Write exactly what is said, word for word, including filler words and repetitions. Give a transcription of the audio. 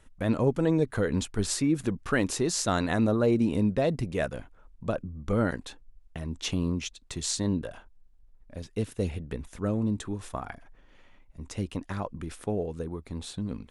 and opening the curtains perceived the prince, his son, and the lady in bed together, but burnt and changed to cinder, as if they had been thrown into a fire and taken out before they were consumed.